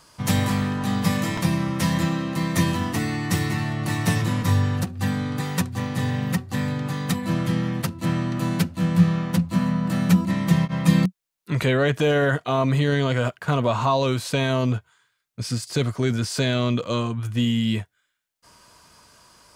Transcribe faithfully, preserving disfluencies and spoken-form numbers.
Okay, right there, I'm hearing like a kind of a hollow sound. This is typically the sound of the